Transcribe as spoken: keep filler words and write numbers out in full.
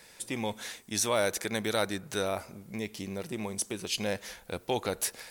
Pustimo izvajati, ker ne bi radi, da nekaj naredimo in spet začne pokati.